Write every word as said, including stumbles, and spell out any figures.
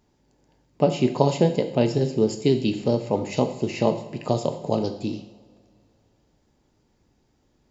but she cautioned that prices will still differ from shops to shops because of quality